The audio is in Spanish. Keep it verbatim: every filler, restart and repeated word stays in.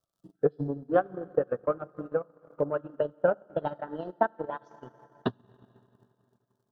Es mundialmente reconocido como el inventor de la herramienta Plastic.